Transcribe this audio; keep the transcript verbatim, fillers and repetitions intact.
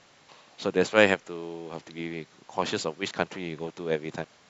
so that's why have to have to be cautious of which country you go to every time